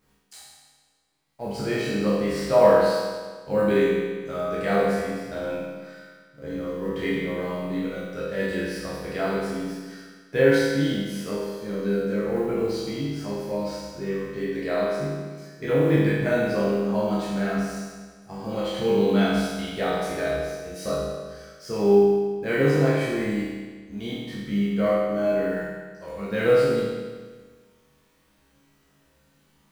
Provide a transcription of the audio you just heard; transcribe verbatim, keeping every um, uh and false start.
observations of these stars orbiting uh, the galaxies and uh, you know rotating around even at the edges of the galaxies, their speeds of you know their, their orbital speeds, how fast they rotate the galaxy, it only depends on how much mass, how much total mass the galaxy has inside. So there doesn't actually need to be dark matter, or, or there doesn't need